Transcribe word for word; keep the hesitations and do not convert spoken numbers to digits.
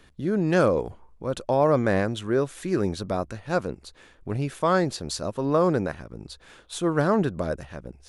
You know what are a man's real feelings about the heavens when he finds himself alone in the heavens, surrounded by the heavens,